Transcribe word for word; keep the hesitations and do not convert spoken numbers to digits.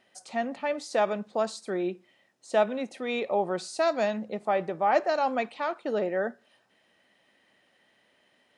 ten times seven plus three, seventy-three over seven. If I divide that on my calculator,